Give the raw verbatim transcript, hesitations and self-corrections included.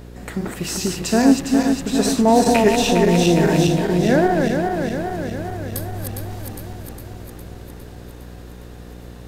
Comfy seating. There's a small kitchen area here.